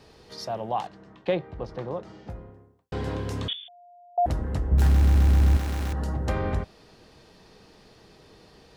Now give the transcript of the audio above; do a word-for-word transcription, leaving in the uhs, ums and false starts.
said a lot. Okay, let's take a look.